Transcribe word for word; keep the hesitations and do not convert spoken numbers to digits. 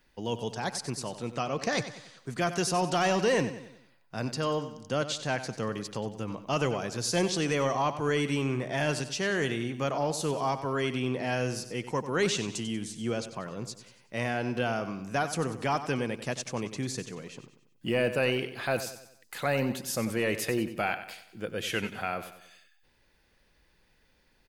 A local tax consultant thought, okay, we've got this all dialed in, until Dutch tax authorities told them otherwise. Essentially, they were operating as a charity, but also operating as a corporation, to use U S parlance, and um, that sort of got them in a catch twenty-two situation. Yeah, they had claimed some V A T back that they shouldn't have.